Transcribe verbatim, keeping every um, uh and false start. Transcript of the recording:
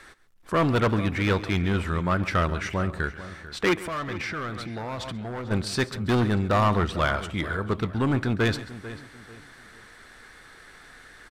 From the W G L T Newsroom, I'm Charlie Schlenker. State Farm Insurance lost more than six billion dollars last year, but the Bloomington-based